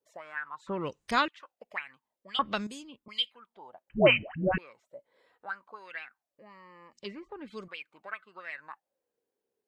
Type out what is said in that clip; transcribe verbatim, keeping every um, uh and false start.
se ama solo calcio e cani, no bambini né cultura. O ancora, um, esistono i furbetti, però chi governa